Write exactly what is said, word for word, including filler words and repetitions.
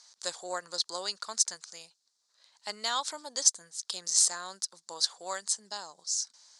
The horn was blowing constantly, and now from a distance came the sound of both horns and bells.